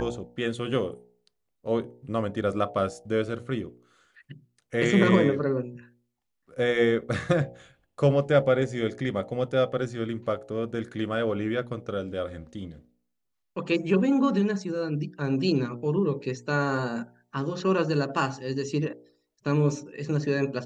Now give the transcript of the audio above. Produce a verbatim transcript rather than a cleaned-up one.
pienso yo. O, no, mentiras, La Paz debe ser frío. Es una buena Eh, pregunta. eh, ¿Cómo te ha parecido el clima? ¿Cómo te ha parecido el impacto del clima de Bolivia contra el de Argentina? Ok, yo vengo de una ciudad andi- andina, Oruro, que está a dos horas de La Paz, es decir, estamos, es una ciudad emplazada